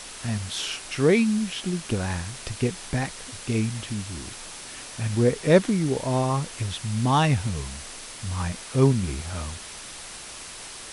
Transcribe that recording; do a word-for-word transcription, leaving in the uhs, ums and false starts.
I am strangely glad to get back again to you, and wherever you are is my home, my only home.